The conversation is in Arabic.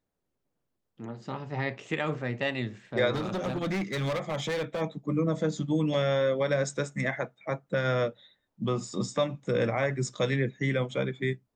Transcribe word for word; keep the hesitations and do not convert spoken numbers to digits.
أنا الصراحة في حاجات كتير قوي فايتاني في يعني ضد الحكومة أفلام. دي المرافعة الشهيرة بتاعته كلنا فاسدون و... ولا أستثني أحد حتى بالصمت العاجز قليل الحيلة ومش عارف إيه.